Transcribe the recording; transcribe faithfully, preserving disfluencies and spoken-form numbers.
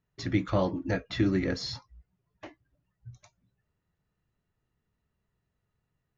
to be called Neptulius.